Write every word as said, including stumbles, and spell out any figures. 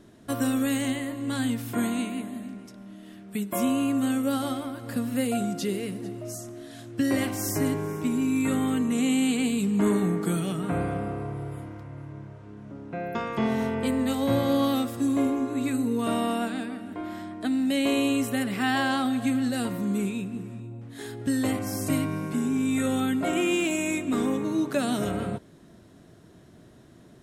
My friend, Redeemer, Rock of Ages, blessed be your name, O God. In awe of who you are, amazed at how you love me, blessed be your name, O God.